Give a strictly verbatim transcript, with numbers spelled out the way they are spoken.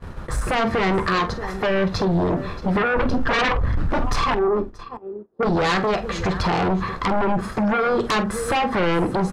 seven add thirteen. You've already got the ten here, the extra ten, and then three add seven is